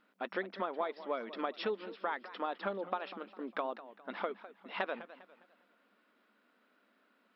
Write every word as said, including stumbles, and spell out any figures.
I drink to my wife's woe, to my children's rags, to my eternal banishment from God and hope and heaven.